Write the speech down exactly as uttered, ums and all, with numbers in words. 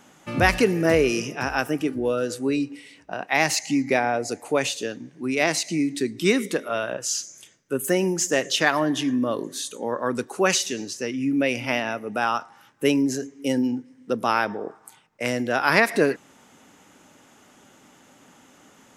Back in May, I think it was, we uh, asked you guys a question. We asked you to give to us the things that challenge you most, or, or the questions that you may have about things in the Bible. And uh, I have to